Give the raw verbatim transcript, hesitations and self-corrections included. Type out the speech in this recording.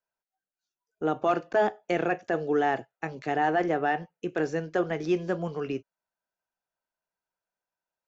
La porta és rectangular, encarada a llevant i presenta una llinda monolítica.